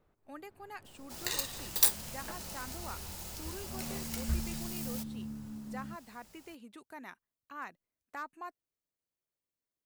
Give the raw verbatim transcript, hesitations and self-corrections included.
ᱚᱸᱰᱮ ᱠᱷᱚᱱᱟᱜ ᱥᱩᱨᱡᱚ ᱨᱚᱥᱥᱤ ᱡᱟᱦᱟᱸ ᱪᱟᱸᱫᱳᱣᱟᱜ ᱛᱩᱨᱩᱭ ᱜᱚᱴᱮᱱ ᱚᱛᱤᱵᱮᱜᱩᱱᱤ ᱨᱚᱥᱥᱤ ᱡᱟᱦᱟᱸ ᱫᱷᱟᱹᱨᱛᱤ ᱛᱮ ᱦᱤᱡᱩᱜ ᱠᱟᱱᱟ ᱟᱨ ᱛᱟᱯᱢᱟᱛᱨᱟ